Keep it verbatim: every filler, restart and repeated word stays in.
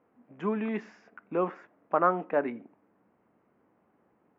Julius loves Panang Curry.